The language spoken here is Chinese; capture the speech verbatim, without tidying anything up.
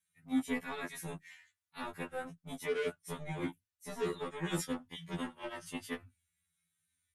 你觉得就是啊、呃，可能你觉得总有，就是我的热忱并不能完完全全